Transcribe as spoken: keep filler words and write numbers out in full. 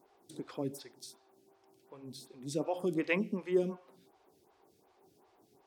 gekreuzigt. Und in dieser Woche gedenken wir